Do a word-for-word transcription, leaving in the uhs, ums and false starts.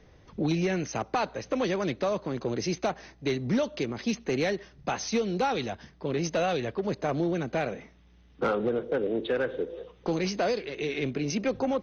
William Zapata. Estamos ya conectados con el congresista del bloque magisterial Pasión Dávila. Congresista Dávila, ¿cómo está? Muy buena tarde. Ah, buenas tardes, muchas gracias. Congresista, a ver, eh, en principio, ¿cómo